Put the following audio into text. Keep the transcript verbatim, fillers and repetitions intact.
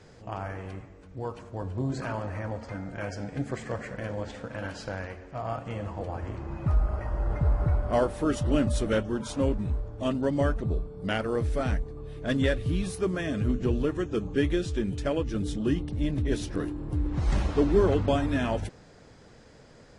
I worked for Booz Allen Hamilton as an infrastructure analyst for N S A uh, in Hawaii. Our first glimpse of Edward Snowden, unremarkable, matter of fact, and yet he's the man who delivered the biggest intelligence leak in history. The world by now